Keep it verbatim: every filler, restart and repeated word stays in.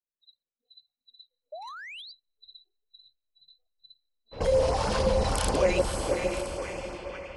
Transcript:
Wait, wait.